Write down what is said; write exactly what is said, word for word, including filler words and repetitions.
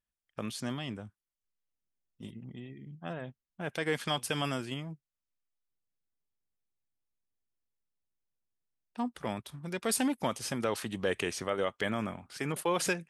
Tá no cinema ainda. E, e- é, é, pega aí um final de semanazinho. Então pronto. Depois você me conta, você me dá o feedback aí se valeu a pena ou não. Se não for, você